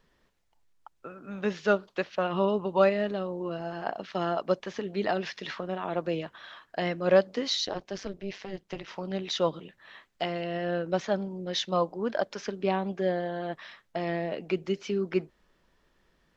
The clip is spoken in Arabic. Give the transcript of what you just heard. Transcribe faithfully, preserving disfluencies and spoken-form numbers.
بالظبط. فهو بابايا لو فبتصل بيه الاول في تليفون العربيه، آه، ما ردش اتصل بيه في تليفون الشغل. آه، مثلا مش موجود اتصل بيه عند آه، جدتي وجدي